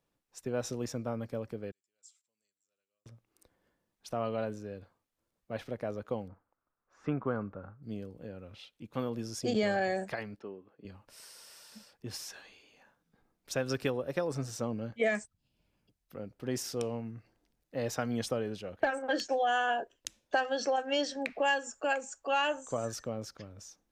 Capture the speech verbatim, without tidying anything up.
se estivesse ali sentado naquela cadeira, estava agora a dizer, vais para casa com cinquenta mil euros. E quando ele diz assim, yeah. cai-me tudo. E eu, eu sabia. Percebes aquele, aquela sensação, não é? Yeah. Pronto, por isso é essa a minha história de jogo. Estavas lá, estavas lá mesmo quase, quase, quase. Quase, quase, quase.